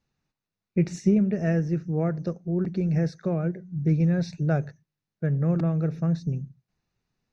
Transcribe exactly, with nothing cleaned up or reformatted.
It seemed as if what the old king had called "beginner's luck" were no longer functioning.